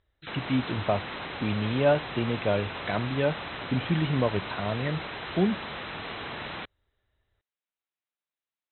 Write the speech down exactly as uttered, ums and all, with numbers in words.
Das Gebiet umfasst Guinea, Senegal, Gambia, den südlichen Mauretanien und